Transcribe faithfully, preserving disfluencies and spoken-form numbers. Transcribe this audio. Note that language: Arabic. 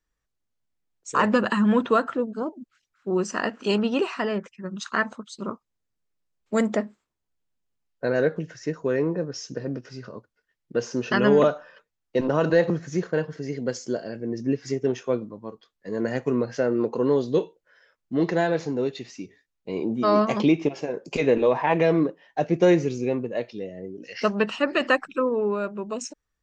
ساعات ساتر. ببقى هموت واكله بجد، وساعات يعني بيجيلي حالات كده مش عارفة بصراحة. وانت؟ انا باكل فسيخ ورنجة، بس بحب الفسيخ اكتر. بس مش اللي انا م- هو النهارده ناكل فسيخ فناكل فسيخ بس، لا، انا بالنسبه لي الفسيخ ده مش وجبه برضه. يعني انا هاكل مثلا مكرونه وصدق، ممكن اعمل سندوتش فسيخ. يعني دي دي اه. اكلتي مثلا كده، اللي هو حاجه ابيتايزرز جنب الاكل يعني من الاخر. طب بتحب تاكله ببصل؟